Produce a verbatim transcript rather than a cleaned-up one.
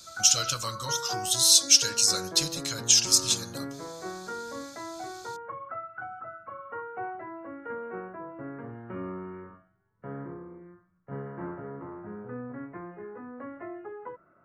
Veranstalter Van Gogh Cruises stellte seine Tätigkeit schließlich ein.